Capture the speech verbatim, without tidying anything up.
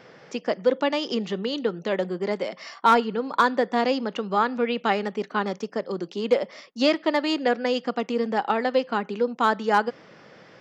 Ticket விற்பனை இன்று மீண்டும் தொடங்குகிறது. ஆயினும் அந்த தரை மற்றும் வான்வழி பயணத்திற்கான டிக்கெட் ஒதுக்கீடு ஏற்கனவே நிர்ணயிக்கப்பட்டிருந்த அளவை காட்டிலும் பாதியாக